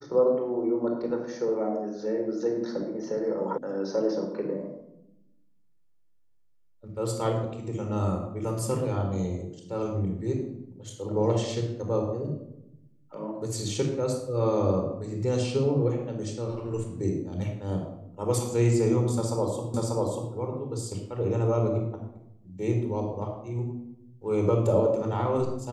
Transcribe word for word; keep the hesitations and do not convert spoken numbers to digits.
برضه يومك كده في الشغل عامل ازاي، وازاي بتخليه سريع او آه، سلس او كده يعني؟ انت يا اسطى عارف اكيد ان انا فريلانسر، يعني بشتغل من البيت. بشتغل ما بروحش شركه بقى وكده. اه. بس الشركه يا اسطى بتدينا الشغل واحنا بنشتغله في البيت، يعني احنا انا بصحى زي زيهم الساعه سبعة الصبح الساعه سبعة الصبح برضه، بس الفرق ان انا بقى بجيب حاجتي في البيت وبقعد براحتي و- وببدا وقت ما انا عاوز.